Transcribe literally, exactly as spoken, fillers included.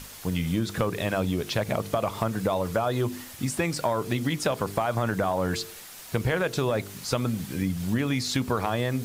When you use code N L U at checkout, it's about a one hundred dollars value. These things are, they retail for five hundred dollars. Compare that to like some of the really super high-end